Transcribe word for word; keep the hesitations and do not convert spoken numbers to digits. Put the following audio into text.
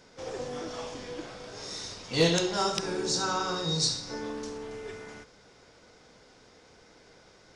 in another's eyes.